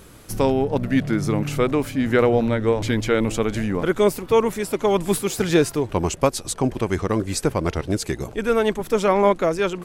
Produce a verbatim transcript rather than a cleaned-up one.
Został odbity z rąk Szwedów i wiarołomnego księcia Janusza Radziwiłła. Rekonstruktorów jest około dwieście czterdzieści. Tomasz Pac z Komputowej Chorągwi Stefana Czarnieckiego. Jedyna niepowtarzalna okazja, żeby